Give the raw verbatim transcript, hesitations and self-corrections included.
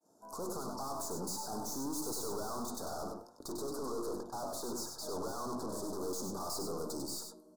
Click on Options and choose the Surround tab to take a look at AppSynth's surround configuration possibilities.